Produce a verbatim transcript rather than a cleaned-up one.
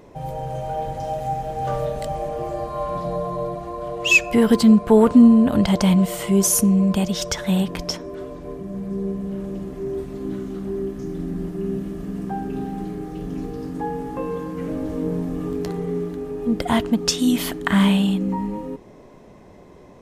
Spüre den Boden unter deinen Füßen, der dich trägt. Und atme tief ein